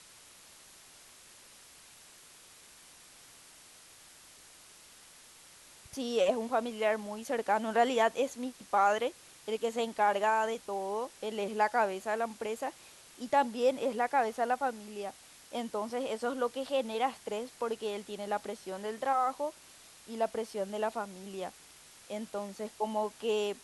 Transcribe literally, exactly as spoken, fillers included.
Sí, es un familiar muy cercano. En realidad es mi padre el que se encarga de todo. Él es la cabeza de la empresa y también es la cabeza de la familia. Entonces eso es lo que genera estrés porque él tiene la presión del trabajo y la presión de la familia. Entonces como que